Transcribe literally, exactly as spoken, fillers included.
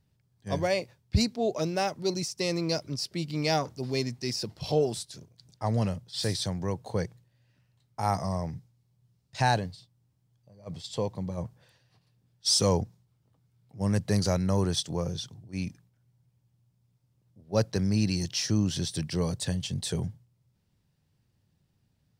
Yeah. All right? People are not really standing up and speaking out the way that they're supposed to. I want to say something real quick. I, um, patterns, like I was talking about. So one of the things I noticed was we, what the media chooses to draw attention to.